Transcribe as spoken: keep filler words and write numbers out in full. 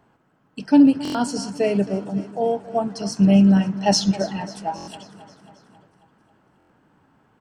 Economy class is available on all Qantas mainline passenger aircraft.